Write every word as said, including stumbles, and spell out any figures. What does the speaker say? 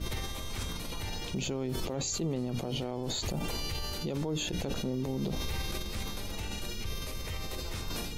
Джой, прости меня, пожалуйста. Я больше так не буду.